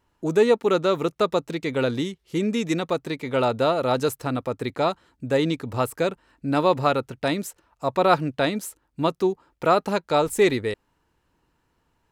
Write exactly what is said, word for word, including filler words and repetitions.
ಉದಯಪುರದ ವೃತ್ತಪತ್ರಿಕೆಗಳಲ್ಲಿ ಹಿಂದಿ ದಿನಪತ್ರಿಕೆಗಳಾದ ರಾಜಸ್ಥಾನ ಪತ್ರಿಕಾ, Dainik Bhaskar, Navbharat times, Aparahn times ಮತ್ತು ಪ್ರಾತಃಕಾಲ್ ಸೇರಿವೆ.